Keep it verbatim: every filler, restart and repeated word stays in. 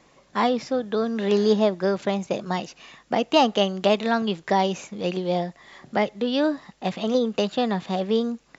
I also don't really have girlfriends that much but I think I can get along with guys very well but do you have any intention of having